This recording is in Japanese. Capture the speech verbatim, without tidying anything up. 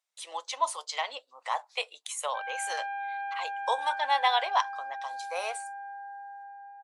気持ちもそちらに向かっていきそうです。はい、大まかな流れはこんな感じです。